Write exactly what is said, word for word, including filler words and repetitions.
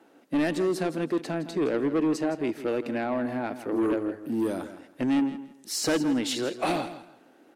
And Angela was having a good time too. Everybody was happy for like an hour and a half or whatever. Yeah. And then suddenly she's like, oh,